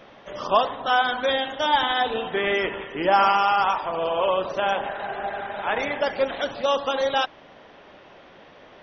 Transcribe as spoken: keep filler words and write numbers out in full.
خطة بقلبي يا حسين، أريدك الحس يوصل إلى